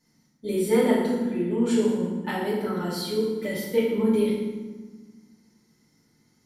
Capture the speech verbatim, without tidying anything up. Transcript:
Les ailes à double longeron avaient un ratio d'aspect modéré.